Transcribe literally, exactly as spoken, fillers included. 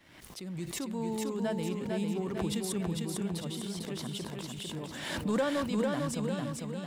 지금 유튜브나 네이버를 보실 수 있는 분들은 저 씨씨티비를 잠시 봐주십시오. 노란 옷 입은 남성이